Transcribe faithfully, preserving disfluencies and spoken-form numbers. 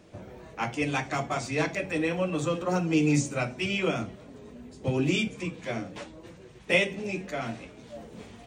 a que en la capacidad que tenemos nosotros administrativa, política, técnica,